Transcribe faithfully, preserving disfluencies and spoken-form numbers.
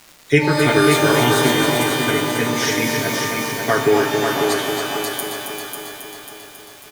Paper cutters are also used to make thin sheet cardboard.